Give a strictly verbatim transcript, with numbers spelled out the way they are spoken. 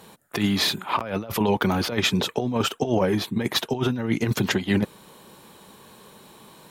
These higher-level organizations almost always mixed ordinary infantry units